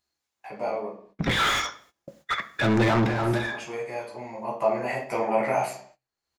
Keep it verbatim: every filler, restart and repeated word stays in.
بحبها قوي بقى. جامدة جامدة جامدة. شويه كده تقوم مقطع منها حته ومغرقها